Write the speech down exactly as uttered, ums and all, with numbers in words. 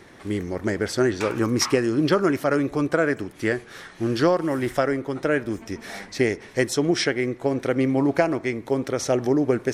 Mimmo, ormai i personaggi li ho mischiati, un giorno li farò incontrare tutti, eh? un giorno li farò incontrare tutti. Sì, Enzo Muscia che incontra Mimmo Lucano, che incontra Salvo Lupo il